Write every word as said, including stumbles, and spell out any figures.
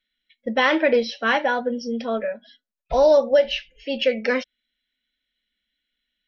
The band produced five albums in total, all of which featured Garcia.